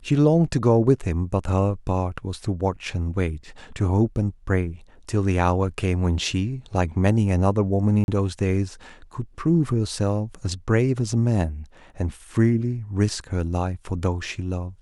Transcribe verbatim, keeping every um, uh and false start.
She longed to go with him, but her part was to watch and wait, to hope and pray, till the hour came when she, like many another woman in those days, could prove herself as brave as a man, and freely risk her life for those she loved.